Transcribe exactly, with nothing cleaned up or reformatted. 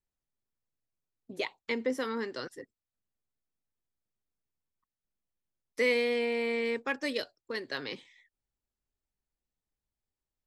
Ya, empezamos entonces. Te parto yo, cuéntame.